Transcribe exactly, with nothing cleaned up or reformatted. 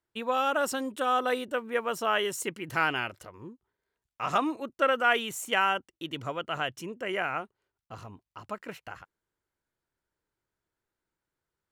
परिवारसञ्चालितव्यवसायस्य पिधानार्थम् अहम् उत्तरदायी स्यात् इति भवतः चिन्तया अहम् अपकृष्टः।